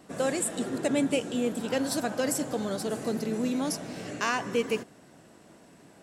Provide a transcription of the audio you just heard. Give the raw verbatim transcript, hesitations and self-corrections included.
Y justamente identificando esos factores es como nosotros contribuimos a detectar